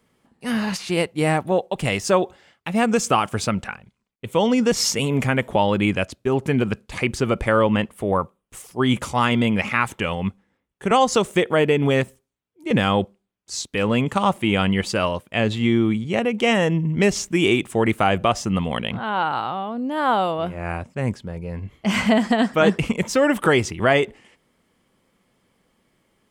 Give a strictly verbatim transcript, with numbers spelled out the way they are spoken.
Ah, shit, yeah, well, okay, so I've had this thought for some time. If only the same kind of quality that's built into the types of apparel meant for free climbing the Half Dome could also fit right in with, you know, spilling coffee on yourself as you yet again miss the eight forty-five bus in the morning. Oh, no. Yeah, thanks, Megan. But it's sort of crazy, right?